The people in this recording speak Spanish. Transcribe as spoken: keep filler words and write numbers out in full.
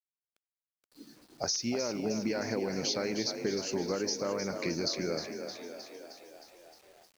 Hacía algún viaje a Buenos Aires, pero su hogar estaba en aquella ciudad.